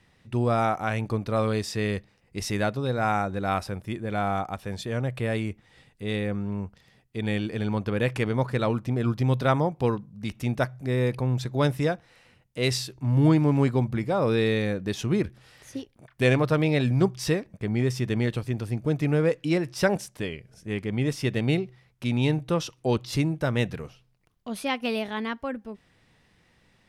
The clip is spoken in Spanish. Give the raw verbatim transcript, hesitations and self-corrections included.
¿Tú ha, has encontrado ese, ese dato de, la, de, la, de las ascensiones que hay eh, en, el, en el Monte Everest? Que vemos que la ultim, el último tramo, por distintas eh, consecuencias, es muy, muy, muy complicado de, de subir. Sí. Tenemos también el Nuptse, que mide siete mil ochocientos cincuenta y nueve, y el Changste, eh, que mide siete mil quinientos ochenta metros. O sea que le gana por poco.